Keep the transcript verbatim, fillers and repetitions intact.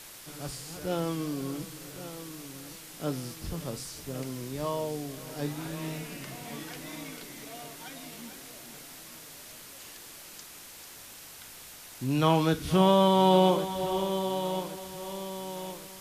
هستم از تو هستم یا علی. نام تو